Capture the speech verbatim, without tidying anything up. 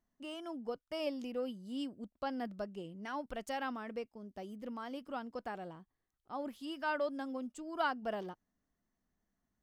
ನಮ್ಗೇನು ಗೊತ್ತೇ ಇಲ್ದಿರೋ ಈ ಉತ್ಪನ್ನದ್ ಬಗ್ಗೆ ನಾವ್ ಪ್ರಚಾರ ಮಾಡ್ಬೇಕೂಂತ ಇದ್ರ್ ಮಾಲೀಕ್ರು ಅನ್ಕೊತಾರಲ, ಅವ್ರ್ ಹೀಗಾಡೋದು ನಂಗೊಂಚೂರೂ ಆಗ್ಬರಲ್ಲ.